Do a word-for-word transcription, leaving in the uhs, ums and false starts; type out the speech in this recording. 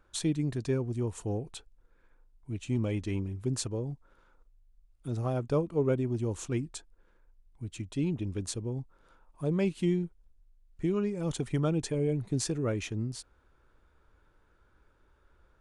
proceeding to deal with your fort, which you may deem invincible, as I have dealt already with your fleet, which you deemed invincible, I make you, purely out of humanitarian considerations,